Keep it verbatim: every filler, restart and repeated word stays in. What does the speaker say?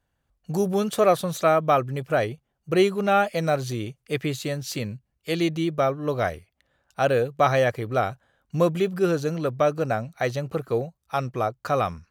गुबुन सरासनस्रा बाल्बनिफ्राय ब्रैगुना एनार्जी-एफिसियेन्टसिन LED bulb लागाय आरो बाहायाखैब्ला मोब्लिब गोहोजों लोब्बा गोनां आइजेंफोरखौ आनप्लाग खालाम।